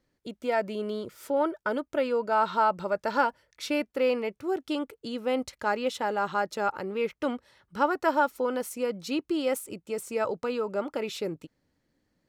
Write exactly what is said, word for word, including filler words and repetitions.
इत्यादीनि ऴोन् अनुप्रयोगाः भवतः क्षेत्रे नेट्वर्किङ्ग् इवेण्ट् कार्यशालाः च अन्वेष्टुं भवतः ऴोनस्य जि पि एस् इत्यस्य उपयोगं करिष्यन्ति।